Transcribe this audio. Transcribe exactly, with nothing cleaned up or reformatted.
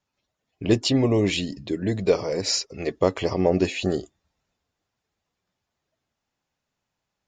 L'étymologie de Lugdarès n'est pas clairement définie.